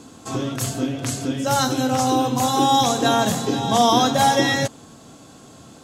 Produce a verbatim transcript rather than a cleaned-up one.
زهرا مادر مادر